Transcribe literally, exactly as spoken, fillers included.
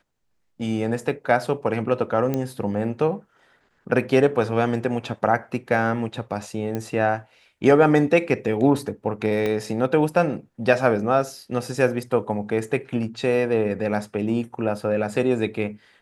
Y en este caso, por ejemplo, tocar un instrumento requiere pues obviamente mucha práctica, mucha paciencia y obviamente que te guste, porque si no te gustan, ya sabes, ¿no? Has- no sé si has visto como que este cliché de, de las películas o de las series de que